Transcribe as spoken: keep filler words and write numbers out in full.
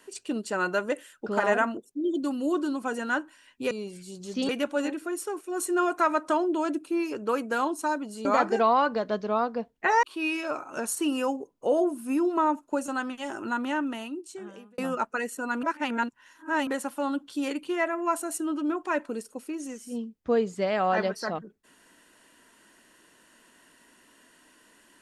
Acho que não tinha nada a ver. O cara era Claro. surdo, mudo, não fazia nada. E aí, de, de- de- Sim, e depois ele foi só falou assim: não, eu tava tão doido que, doidão, sabe, de da droga, droga, da droga. que assim, eu ouvi uma coisa na minha, na minha mente e Ah, tá. veio, apareceu na minha cabeça. A cabeça falando que ele que era o assassino do meu pai, por isso que eu fiz isso. Sim, pois é, Aí olha você só.